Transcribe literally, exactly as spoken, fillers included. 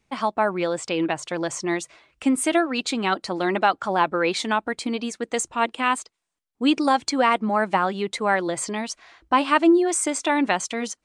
To help our real estate investor listeners, consider reaching out to learn about collaboration opportunities with this podcast. We'd love to add more value to our listeners by having you assist our investors